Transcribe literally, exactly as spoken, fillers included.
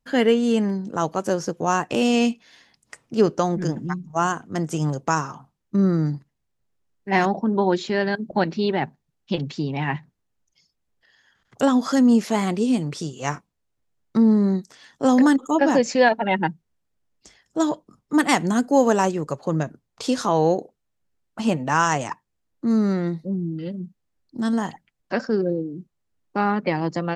เคยได้ยินเราก็จะรู้สึกว่าเอ๊ะอยู่ตรงอืกึ่งกลางมว่ามันจริงหรือเปล่าอืมแล้วคุณโบเชื่อเรื่องคนที่แบบเห็นผีไหมคะเราเคยมีแฟนที่เห็นผีอ่ะอืมแล้วมันก็แบบ ก็คือเชื่อใช่ไหมคะเรามันแอบน่ากลัวเวลาอยู่กับคนแบบที่เขาเห็นได้อ่ะอืมอืมนั่นแหละก็คือก็เดี๋ยวเราจะมา